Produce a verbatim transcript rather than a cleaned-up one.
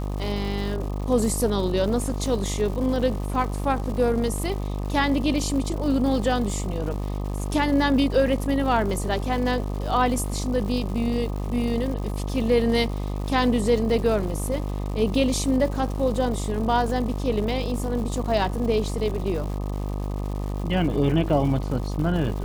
e, pozisyon alıyor, nasıl çalışıyor, bunları farklı farklı görmesi kendi gelişim için uygun olacağını düşünüyorum. Kendinden büyük öğretmeni var mesela, kendinden ailesi dışında bir büyü, büyüğünün fikirlerini kendi üzerinde görmesi e, gelişimde katkı olacağını düşünüyorum. Bazen bir kelime insanın birçok hayatını değiştirebiliyor. Yani örnek alması açısından evet.